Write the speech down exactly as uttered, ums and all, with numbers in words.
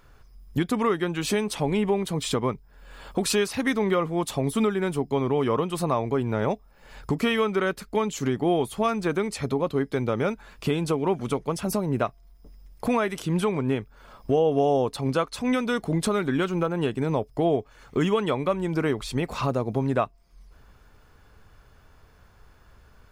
유튜브로 의견 주신 정의봉 청취자분, 혹시 세비 동결 후 정수 늘리는 조건으로 여론조사 나온 거 있나요? 국회의원들의 특권 줄이고 소환제 등 제도가 도입된다면 개인적으로 무조건 찬성입니다. 콩아이디 김종문님, 워워 정작 청년들 공천을 늘려준다는 얘기는 없고 의원 영감님들의 욕심이 과하다고 봅니다.